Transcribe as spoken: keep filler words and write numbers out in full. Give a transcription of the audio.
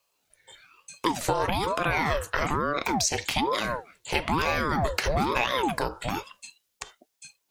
Fori yn braf ar ôl amser cinio, heb law y cymylau yn gwbl.